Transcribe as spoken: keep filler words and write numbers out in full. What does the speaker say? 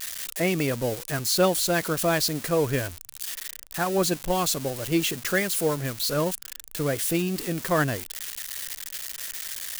amiable, and self-sacrificing Kohen. How was it possible that he should transform himself to a fiend incarnate?